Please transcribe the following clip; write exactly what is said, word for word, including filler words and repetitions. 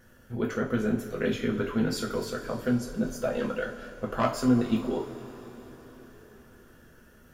which represents the ratio between a circle's circumference and its diameter, approximately equal